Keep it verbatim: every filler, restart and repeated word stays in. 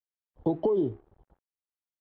Okoye